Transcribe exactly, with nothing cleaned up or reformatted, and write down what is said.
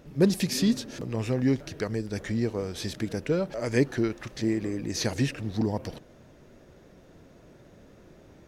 Magnifique site, dans un lieu qui permet d'accueillir ses spectateurs avec tous les, les, les services que nous voulons apporter.